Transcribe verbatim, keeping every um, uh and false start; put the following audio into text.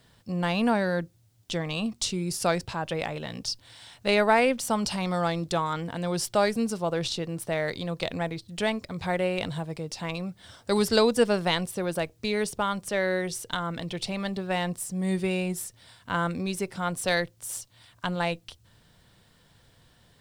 nine-hour journey to South Padre Island. They arrived sometime around dawn, and there was thousands of other students there, you know, getting ready to drink and party and have a good time. There was loads of events. There was like beer sponsors, um, entertainment events, movies, um, music concerts, and like